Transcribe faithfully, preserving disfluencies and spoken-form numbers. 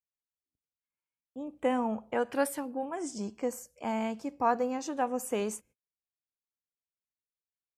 Então, eu trouxe algumas dicas é, que podem ajudar vocês